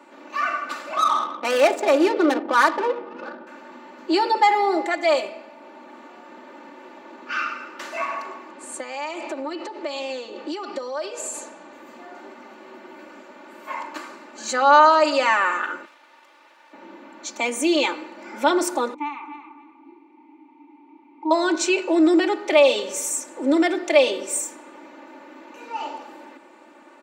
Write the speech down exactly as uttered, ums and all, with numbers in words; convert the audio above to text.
É esse aí, o número quatro? E o número um, cadê? Certo, muito bem. E o dois? Joia! Estezinha, vamos contar? Conte o número três. O número três.